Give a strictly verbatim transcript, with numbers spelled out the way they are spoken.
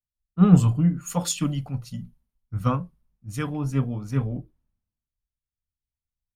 onze rue Forcioli Conti, vingt, zéro zéro zéro